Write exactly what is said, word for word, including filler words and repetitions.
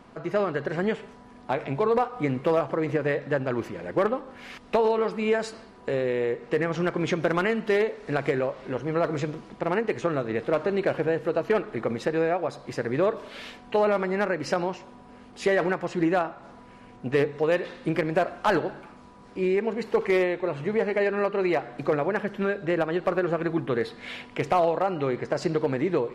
Garantizado durante tres años en Córdoba y en todas las provincias de, de Andalucía, ¿de acuerdo? Todos los días eh, tenemos una comisión permanente en la que lo, los miembros de la comisión permanente, que son la directora técnica, el jefe de explotación, el comisario de aguas y servidor, todas las mañanas revisamos si hay alguna posibilidad de poder incrementar algo. Y hemos visto que con las lluvias que cayeron el otro día y con la buena gestión de la mayor parte de los agricultores, que está ahorrando y que está siendo comedido